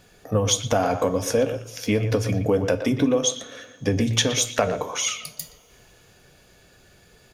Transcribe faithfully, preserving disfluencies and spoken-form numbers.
nos da a conocer ciento cincuenta títulos de dichos tangos.